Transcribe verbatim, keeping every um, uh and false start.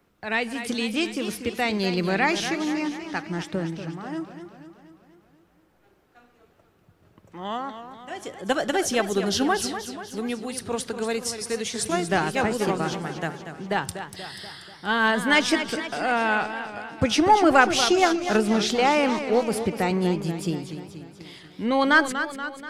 Родители и дети, воспитание или выращивание. Так, на что я нажимаю? Давайте, давай, давайте я буду нажимать. Вы мне будете просто говорить следующий слайд. Да, я спасибо. буду нажимать. Да. Да. А, значит, а, почему мы вообще размышляем о воспитании детей? Ну, надо...